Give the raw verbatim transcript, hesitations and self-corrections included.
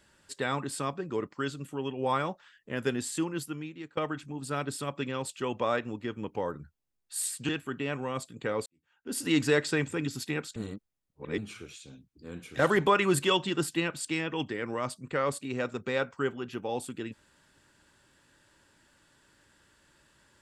down to something, go to prison for a little while, and then as soon as the media coverage moves on to something else, Joe Biden will give him a pardon. Did for Dan Rostenkowski. This is the exact same thing as the stamp scandal. Mm-hmm. Interesting. Interesting. Everybody was guilty of the stamp scandal. Dan Rostenkowski had the bad privilege of also getting